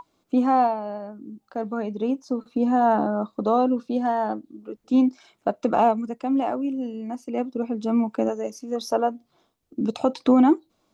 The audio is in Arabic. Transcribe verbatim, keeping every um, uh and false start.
فيها كربوهيدرات وفيها خضار وفيها بروتين، فبتبقى متكاملة قوي للناس اللي هي بتروح الجيم وكده. زي سيزر سالاد بتحط تونة